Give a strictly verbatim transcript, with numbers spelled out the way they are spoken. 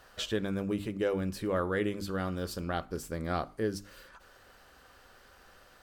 and then we can go into our ratings around this and wrap this thing up, is